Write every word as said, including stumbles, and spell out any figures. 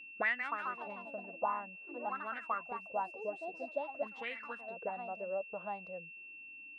Grandfather came from the barn on one of our big black horses, and Jake lifted grandmother up behind him.